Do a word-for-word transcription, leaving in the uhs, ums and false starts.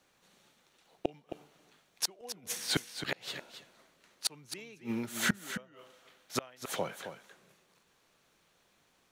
um zu uns zu sprechen, zum Segen für sein Volk.